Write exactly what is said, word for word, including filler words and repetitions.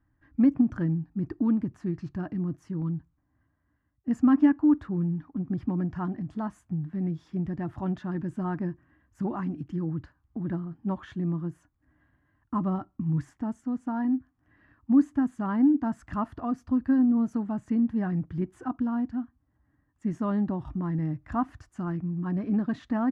mittendrin mit ungezügelter Emotion. Es mag ja gut tun und mich momentan entlasten, wenn ich hinter der Frontscheibe sage, so ein Idiot oder noch Schlimmeres. Aber muss das so sein? Muss das sein, dass Kraftausdrücke nur sowas sind wie ein Blitzableiter? Sie sollen doch meine Kraft zeigen, meine innere Stärke.